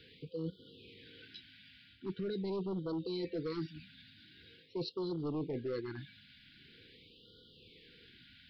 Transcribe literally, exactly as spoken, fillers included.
तो ये थोड़े बेनिफिट बनते हैं, तो गैस इसको जरूर कर दिया करें।